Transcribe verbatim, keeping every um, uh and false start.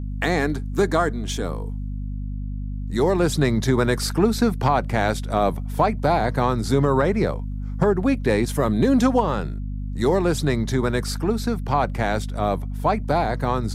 and The Garden Show. You're listening to an exclusive podcast of Fight Back on Zoomer Radio, heard weekdays from noon to one. You're listening to an exclusive podcast of Fight Back on